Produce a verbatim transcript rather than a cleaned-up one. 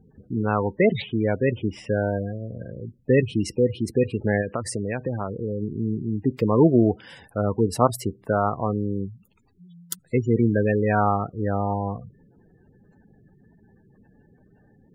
nagu PERHi ja PERHis, PERHis, PERHis, PERHis me tahtsime jah teha pikema lugu, kuidas arstid on esirindadel ja, ja